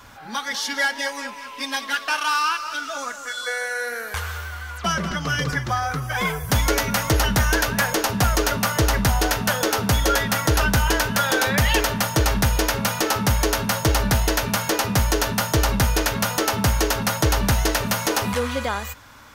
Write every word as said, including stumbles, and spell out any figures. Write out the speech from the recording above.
मग शिव्या देऊन तिनं गटारात लोटलं बघ माझे बाळ Rohidas